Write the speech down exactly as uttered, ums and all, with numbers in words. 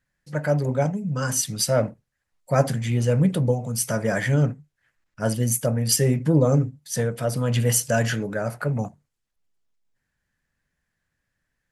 para cada lugar no máximo, sabe? Quatro dias é muito bom quando você está viajando. Às vezes também você ir pulando, você faz uma diversidade de lugar, fica bom.